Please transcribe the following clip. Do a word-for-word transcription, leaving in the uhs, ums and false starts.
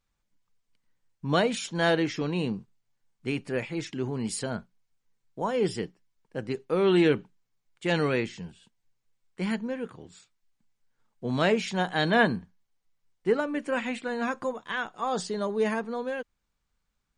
Maishna Rishonim deitrehish lehu nisa. Why is it that the earlier generations, they had miracles? Umaishna anan. Us, you know, we have no miracle.